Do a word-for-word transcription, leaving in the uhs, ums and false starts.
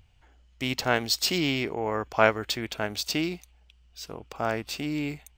b times t, or pi over two times t. So pi t